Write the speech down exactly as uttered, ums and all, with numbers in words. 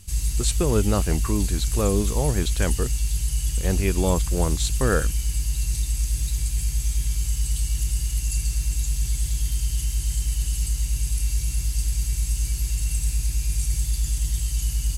The spill had not improved his clothes or his temper, and he had lost one spur.